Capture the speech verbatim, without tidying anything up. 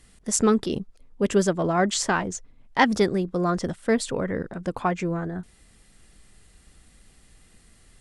This monkey, which was of a large size, evidently belonged to the first order of the Quadrumana.